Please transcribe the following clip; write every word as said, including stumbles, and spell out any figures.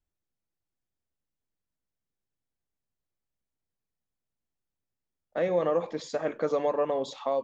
ايوه، انا رحت الساحل كذا مره انا واصحابي.